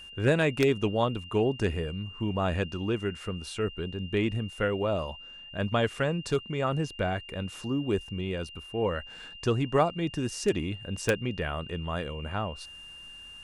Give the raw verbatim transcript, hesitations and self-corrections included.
Then I gave the wand of gold to him whom I had delivered from the serpent, and bade him farewell. And my friend took me on his back, and flew with me as before, till he brought me to the city, and set me down in my own house.